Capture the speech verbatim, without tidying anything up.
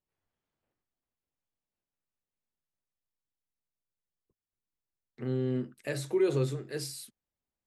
Mm, es curioso, es, un- es